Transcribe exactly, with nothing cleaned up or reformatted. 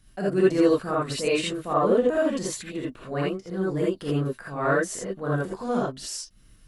A good deal of conversation followed about a disputed point in a late game of cards at one of the clubs.